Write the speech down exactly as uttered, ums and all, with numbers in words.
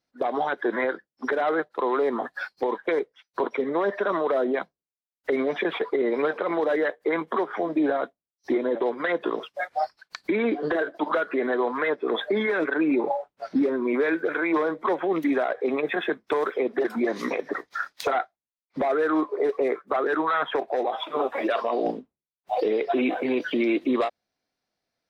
vamos a tener graves problemas. ¿Por qué? Porque nuestra muralla, en ese, eh, nuestra muralla en profundidad tiene dos metros y de altura tiene dos metros y el río y el nivel del río en profundidad en ese sector es de diez metros. O sea, va a haber eh, eh, va a haber una socovación que llama uno eh, y, y, y, y va